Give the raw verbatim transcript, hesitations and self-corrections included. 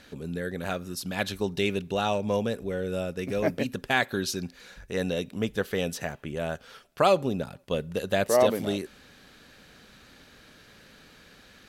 And they're going to have this magical David Blau moment where uh, they go and beat the Packers and and uh, make their fans happy. Uh, probably not, but th- that's probably definitely. Not.